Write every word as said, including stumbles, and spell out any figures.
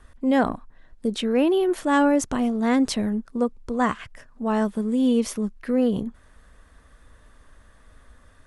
No, the geranium flowers by a lantern look black, while the leaves look green.